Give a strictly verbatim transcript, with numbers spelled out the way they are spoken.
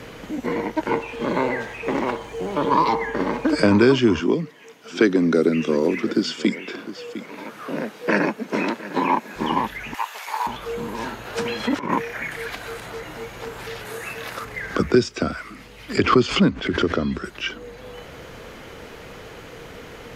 And as usual, Figgin got involved with his feet. His feet. But this time, it was Flint who took umbrage.